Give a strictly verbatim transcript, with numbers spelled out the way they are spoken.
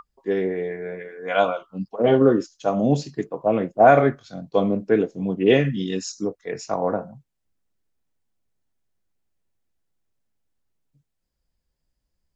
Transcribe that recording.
que era de algún pueblo y escuchaba música y tocaba la guitarra y pues eventualmente le fue muy bien y es lo que es ahora, ¿no?